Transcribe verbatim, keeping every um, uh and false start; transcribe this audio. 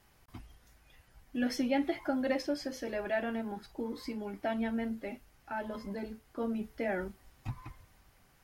Los siguientes congresos se celebraron en Moscú simultáneamente a los del Comintern.